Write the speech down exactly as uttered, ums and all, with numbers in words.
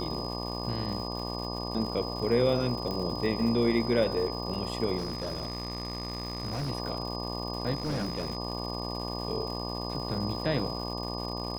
の。うん。なんかこれはなんかもう殿堂入りぐらいで面白いよみたいな。マジっすか。最高やんみたいな。そう。ちょっと見たいわ。